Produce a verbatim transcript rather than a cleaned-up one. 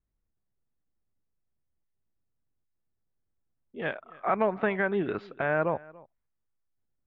Yeah, I don't think I need this at all.